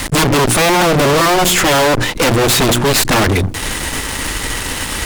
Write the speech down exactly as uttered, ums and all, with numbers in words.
We've been following the Lost Trail ever since we started.